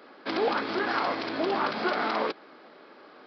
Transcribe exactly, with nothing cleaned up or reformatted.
Watch out! Watch out!